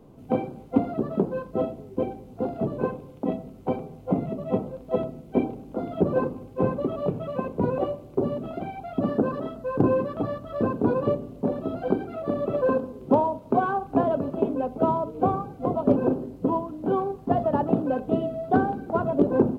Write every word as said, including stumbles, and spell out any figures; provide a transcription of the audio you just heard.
Bonsoir, belle origine, comment vous? Vous nous faites la mine, dites-moi qu'avez-vous?